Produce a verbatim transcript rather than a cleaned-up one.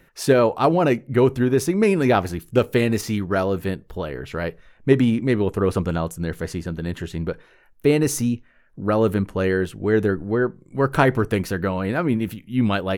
So I want to go through this thing, mainly, obviously, the fantasy relevant players, right? Maybe maybe we'll throw something else in there if I see something interesting, but fantasy relevant players, where they're where where Kiper thinks they're going. I mean, if you, you might like